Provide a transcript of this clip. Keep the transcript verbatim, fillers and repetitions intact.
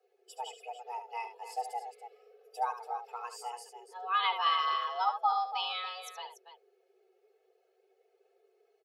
especially because of that, that assistant throughout the whole process. And a lot of uh, local bands, but, but